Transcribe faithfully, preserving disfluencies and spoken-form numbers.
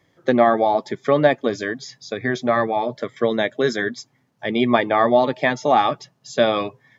the narwhal to frillneck lizards. So here's narwhal to frillneck lizards. I need my narwhal to cancel out. So